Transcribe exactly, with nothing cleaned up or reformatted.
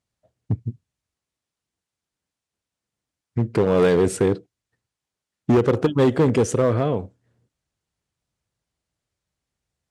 Como debe ser. Y aparte el médico, ¿en qué has trabajado?